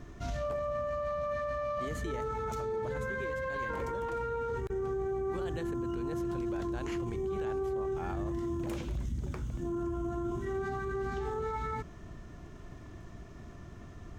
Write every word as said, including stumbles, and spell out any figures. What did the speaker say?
Iya sih ya, apa gue bahas juga ya sekalian ya. Gue ada sebetulnya sekelibatan pemikiran soal